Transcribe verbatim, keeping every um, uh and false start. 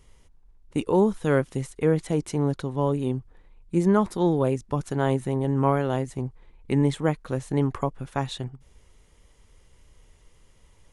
The author of this irritating little volume is not always botanizing and moralizing in this reckless and improper fashion.